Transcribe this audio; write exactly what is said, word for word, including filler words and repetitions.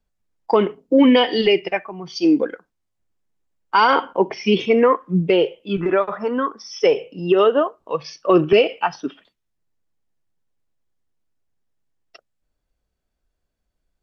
con una letra como símbolo. A, oxígeno, B, hidrógeno, C, yodo o, o D, azufre.